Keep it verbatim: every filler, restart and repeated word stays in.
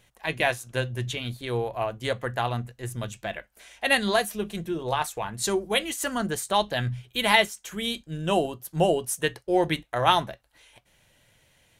I guess the, the Chain Heal, uh, the upper talent is much better. And then let's look into the last one. So when you summon this totem, it has three nodes, modes that orbit around it.